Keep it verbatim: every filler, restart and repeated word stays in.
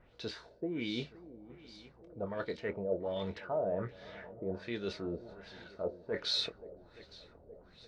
to see the market taking a long time. You can see this is a six